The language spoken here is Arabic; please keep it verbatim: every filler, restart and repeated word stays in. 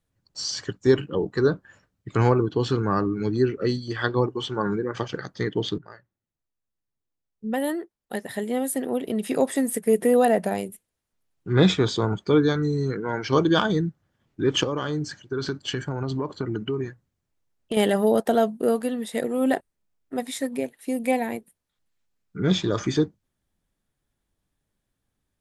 السكرتير او كده يكون هو اللي بيتواصل مع المدير، اي حاجه هو اللي بيتواصل مع المدير، ما ينفعش اي حد تاني يتواصل معاه. مثلا خلينا مثلا نقول ان في اوبشن سكرتير ولد عادي. ماشي، بس هو المفترض يعني ما هو مش هو اللي بيعين، الاتش ار عين سكرتيرة ست شايفها مناسبة أكتر للدور يعني. يعني لو هو طلب راجل مش هيقولوا له لا، ما فيش رجال، في رجال عادي. ماشي لو في ست.